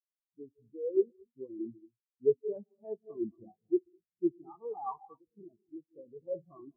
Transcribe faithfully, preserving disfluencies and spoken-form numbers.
this very spring with just headphone jack, which does not allow for the connection of standard headphones